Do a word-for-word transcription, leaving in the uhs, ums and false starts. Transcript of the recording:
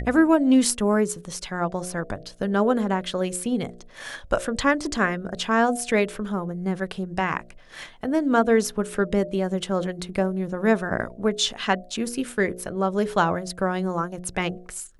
Everyone knew stories of this terrible serpent, though no one had actually seen it. But from time to time, a child strayed from home and never came back. And then mothers would forbid the other children to go near the river, which had juicy fruits and lovely flowers growing along its banks.